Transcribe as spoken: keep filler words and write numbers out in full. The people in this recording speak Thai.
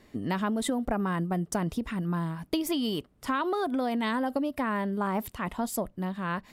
นะคะเมื่อช่วงประมาณวันจันทร์ที่ผ่านมาตีสี่เช้ามืดเลยนะแล้วก็มีการไลฟ์ถ่ายทอดสดนะคะ